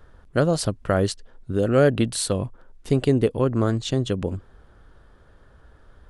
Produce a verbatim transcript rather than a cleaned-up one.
Rather surprised, the lawyer did so, thinking the old man changeable.